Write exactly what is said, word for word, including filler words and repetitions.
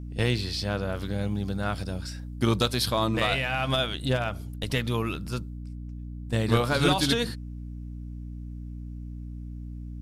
Jezus, ja, daar heb ik helemaal niet bij nagedacht. Ik bedoel, dat is gewoon... Nee, waar... ja, maar ja, ik denk door... Dat... Nee, dat is lastig. Natuurlijk...